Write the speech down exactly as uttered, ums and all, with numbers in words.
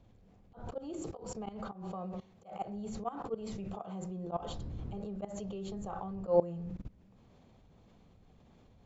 A police spokesman confirmed that at least one police report has been lodged and investigations are ongoing